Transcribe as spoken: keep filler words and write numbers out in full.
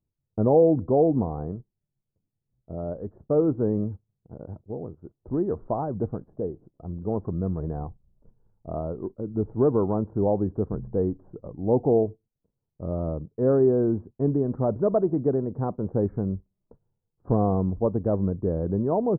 an old gold mine uh, exposing, uh, what was it, three or five different states. I'm going from memory now. Uh, this river runs through all these different states, uh, local uh, areas, Indian tribes. Nobody could get any compensation from what the government did. And you almost